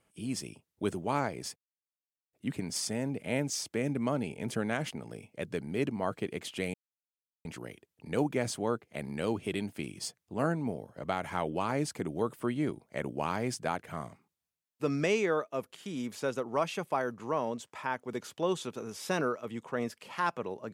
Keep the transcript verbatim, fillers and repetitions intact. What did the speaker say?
Easy. With Wise, you can send and spend money internationally at the mid-market exchange rate. No guesswork and no hidden fees. Learn more about how Wise could work for you at wise dot com. The mayor of Kyiv says that Russia fired drones packed with explosives at the center of Ukraine's capital